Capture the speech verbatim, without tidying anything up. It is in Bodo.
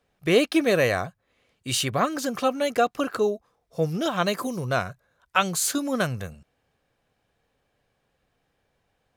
बे केमेराया इसिबां जोंख्लाबनाय गाबफोरखौ हमनो हानायखौ नुना आं सोमोनांदों!